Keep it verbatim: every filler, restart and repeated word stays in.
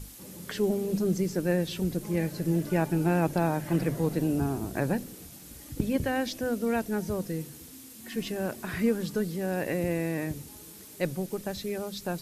Kështu mund të nxjisë edhe shumë të tjerë që mund të japin dhe ata kontributin e vet. Jeta është dhuratë nga Zoti, kështu që ajo çdo gjë e e bukur ta shijosh, ta